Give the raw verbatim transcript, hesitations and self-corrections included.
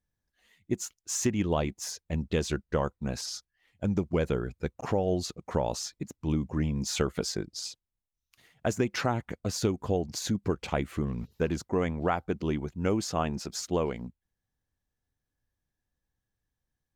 It's city lights and desert darkness, and the weather that crawls across its blue-green surfaces. As they track a so-called super typhoon that is growing rapidly with no signs of slowing,